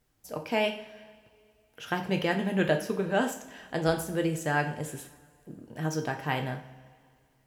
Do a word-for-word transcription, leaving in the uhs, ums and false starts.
Okay, schreib mir gerne, wenn du dazugehörst. Ansonsten würde ich sagen, ist es hast du da keine